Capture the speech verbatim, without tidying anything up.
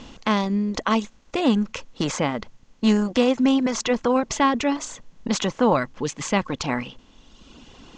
"And I think," he said, "you gave me Mister Thorpe's address?" Mister Thorpe was the secretary.